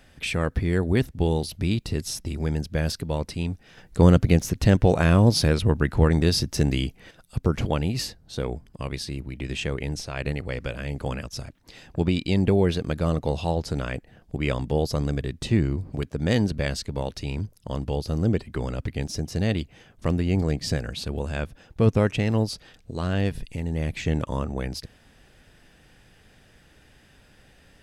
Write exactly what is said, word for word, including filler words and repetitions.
Sharp here with Bulls Beat. It's the women's basketball team going up against the Temple Owls. As we're recording this, it's in the upper twenties, so obviously we do the show inside anyway, but I ain't going outside. We'll be indoors at McGonigal Hall tonight. We'll be on Bulls Unlimited two with the men's basketball team on Bulls Unlimited going up against Cincinnati from the Yuengling Center. So we'll have both our channels live and in action on Wednesday.